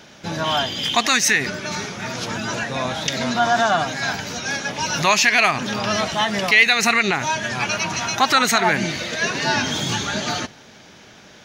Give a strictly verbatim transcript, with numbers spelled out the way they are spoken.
কত হয়েছে? দশ এগারো। কে এই দামে ছাড়বেন না? কত হলে ছাড়বেন?